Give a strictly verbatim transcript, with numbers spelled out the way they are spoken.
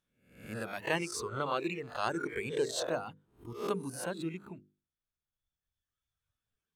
இந்த மெக்கானிக் சொன்ன மாதிரி என் காருக்கு பெயிண்ட் அடிச்சுட்டா புத்தம் புதுசா ஜொலிக்கும்.